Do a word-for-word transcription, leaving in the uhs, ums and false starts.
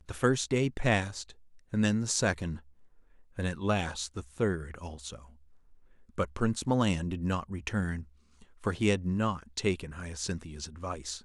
The first day passed, and then the second, and at last the third also. But Prince Milan did not return, for he had not taken Hyacinthia's advice.